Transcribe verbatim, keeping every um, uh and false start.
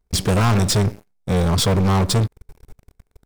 inspirerende ting, øh, og så er det meget til.